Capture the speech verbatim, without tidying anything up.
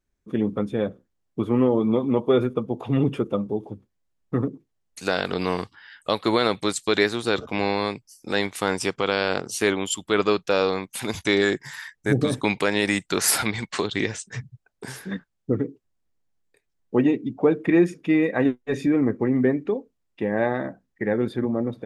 que la infancia, pues uno no, no puede hacer tampoco mucho tampoco. Claro, no. Aunque bueno, pues podrías usar como la infancia para ser un superdotado en frente de, de tus compañeritos, también podrías. Oye, ¿y cuál crees que haya sido el mejor invento que ha creado el ser humano hasta